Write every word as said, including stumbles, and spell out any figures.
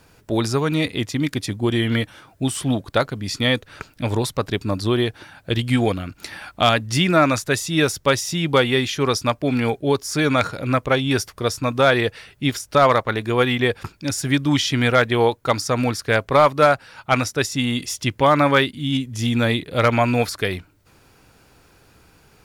пользования этими категориями услуг. Так объясняет в Роспотребнадзоре региона. Дина, Анастасия, спасибо. Я еще раз напомню о ценах на проезд в Краснодаре и в Ставрополе говорили с ведущими радио «Комсомольская правда» Анастасией Степановой и Диной Романовской.